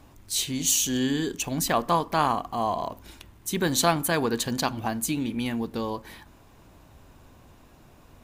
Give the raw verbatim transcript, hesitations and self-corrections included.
其实从小到大，呃，基本上在我的成长环境里面，我的